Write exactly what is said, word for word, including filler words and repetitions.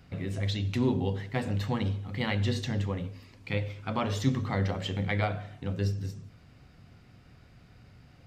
It's actually doable. Guys, I'm twenty, okay, and I just turned twenty, okay? I bought a supercar drop shipping. I got, you know, this, this